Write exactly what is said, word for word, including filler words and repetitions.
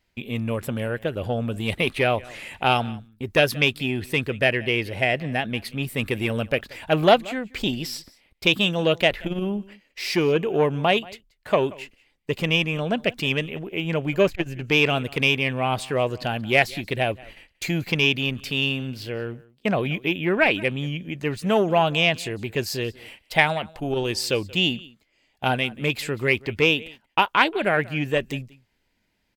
in North America, the home of the N H L. Um, it does make you think of better days ahead, and that makes me think of the Olympics. I loved your piece taking a look at who should or might coach the Canadian Olympic team. And, you know, we go through the debate on the Canadian roster all the time. Yes, you could have two Canadian teams, or, you know, you, you're right. I mean, you, there's no wrong answer because the talent pool is so deep, and it makes for a great debate. I, I would argue that the